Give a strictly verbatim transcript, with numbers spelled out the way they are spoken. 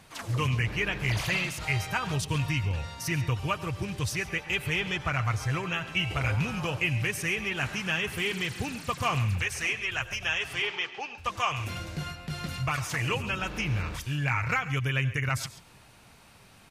Donde quiera que estés, estamos contigo. ciento cuatro punto siete F M para Barcelona y para el mundo en b c n latina f m punto com. b c n latina f m punto com. Barcelona Latina, la radio de la integración.